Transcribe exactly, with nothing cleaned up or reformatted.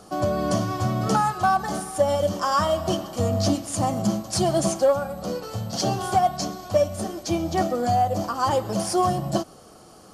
My mama said if I'd be good, she'd send me to the store. She said she'd bake some gingerbread if I would sweep the